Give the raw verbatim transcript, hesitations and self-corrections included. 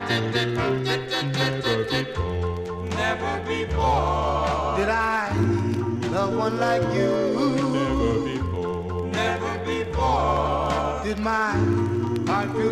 Never before, never before did I love one like you. Never before, never before did my heart feel